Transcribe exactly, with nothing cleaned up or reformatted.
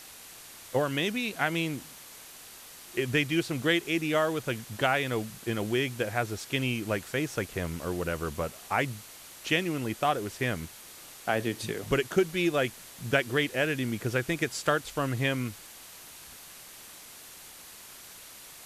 Or maybe, I mean, they do some great A D R with a guy in a in a wig that has a skinny like face like him or whatever, but I genuinely thought it was him. I do too. But it could be like that great editing, because I think it starts from him